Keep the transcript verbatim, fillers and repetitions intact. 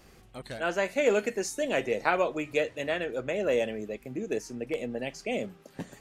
Okay. And I was like, hey, look at this thing I did. How about we get an enemy, a melee enemy that can do this in the, in the next game?